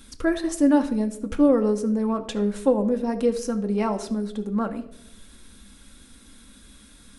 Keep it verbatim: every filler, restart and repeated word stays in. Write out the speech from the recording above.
It's protest enough against the pluralism they want to reform if I give somebody else most of the money.